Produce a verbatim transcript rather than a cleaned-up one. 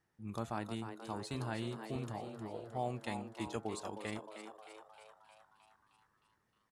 唔該快啲，頭先喺觀塘皇康徑跌咗部手機